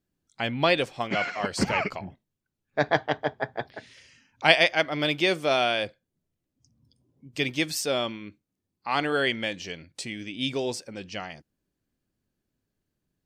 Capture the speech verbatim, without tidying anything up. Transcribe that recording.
I might have hung up our Skype call. I, I I'm gonna give uh gonna give some honorary mention to the Eagles and the Giants.